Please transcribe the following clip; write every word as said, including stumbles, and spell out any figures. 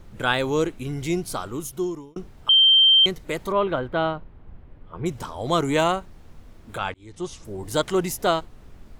Driver engine चालूच दवरून petrol घालता. आमी धांव मारूया? गाडयेचो स्फोट जातलो दिसता.